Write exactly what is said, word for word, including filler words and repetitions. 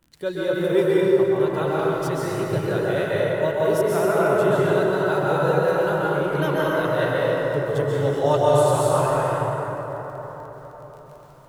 कल यह फिर अपना काम अच्छे से नहीं करता है और इस कारण मुझे अपना काम इतना पड़ता है तो मुझे बहुत गुस्सा आता है।